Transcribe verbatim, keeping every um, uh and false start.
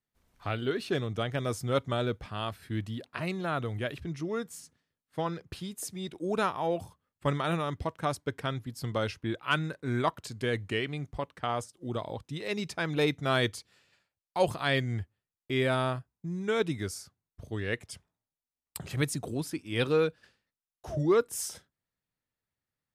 Hallöchen und danke an das Nerdmeile-Paar für die Einladung. Ja, ich bin Jules von Pizmeet oder auch von einem anderen Podcast bekannt, wie zum Beispiel Unlocked, der Gaming-Podcast oder auch die Anytime Late Night. Auch ein eher nerdiges Projekt. Ich habe jetzt die große Ehre, kurz